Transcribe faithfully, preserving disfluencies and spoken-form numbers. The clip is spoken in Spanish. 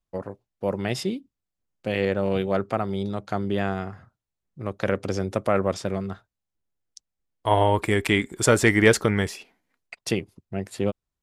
por, por Messi, pero igual para mí no cambia lo que representa para el Barcelona. Oh, ok, ok. O sea, seguirías con Messi. Sí, me sigo.